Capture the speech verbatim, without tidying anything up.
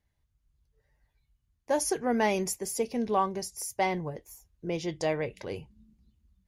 Thus it remains the second longest span width, measured directly.